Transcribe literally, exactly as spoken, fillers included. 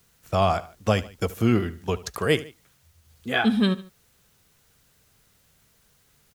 thought. Like, the food looked great. Yeah. Mm-hmm.